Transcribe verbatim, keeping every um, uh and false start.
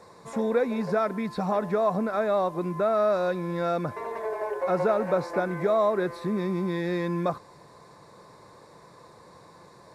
Sure-i Zerbi çahargahın ayağındayım. Ezel besten yar etsin.